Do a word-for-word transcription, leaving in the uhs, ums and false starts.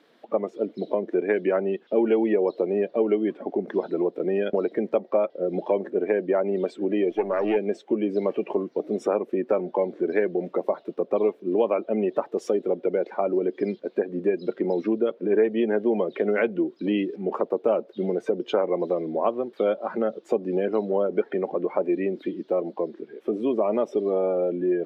مسألة مقاومة الإرهاب يعني أولوية وطنية، أولوية حكومة الوحدة الوطنية، ولكن تبقى مقاومة الإرهاب يعني مسؤولية جماعية. الناس كل لازم تدخل وتنصهر في إطار مقاومة الإرهاب ومكافحة التطرف. الوضع الأمني تحت السيطرة بطبيعة الحال، ولكن التهديدات بقي موجودة. الإرهابيين هذوما كانوا يعدوا لمخططات بمناسبة شهر رمضان المعظم، فاحنا تصدينا لهم وبقي نقعدوا حذرين في إطار مقاومة الإرهاب. في الزوز عناصر اللي